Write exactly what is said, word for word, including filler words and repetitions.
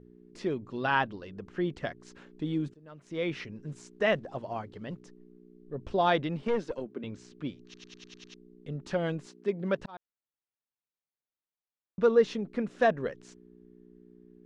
too gladly the pretext to use denunciation instead of argument, replied in his opening speech, in turn stigmatizing abolition Confederates